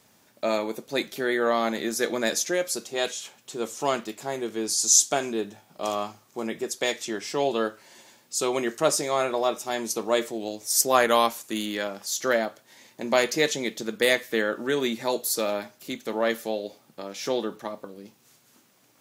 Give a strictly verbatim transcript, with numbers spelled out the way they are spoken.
uh, with the plate carrier on is that when that strap's attached to the front, it kind of is suspended uh, when it gets back to your shoulder. So when you're pressing on it, a lot of times the rifle will slide off the uh, strap. And by attaching it to the back there, it really helps uh, keep the rifle uh, shouldered properly.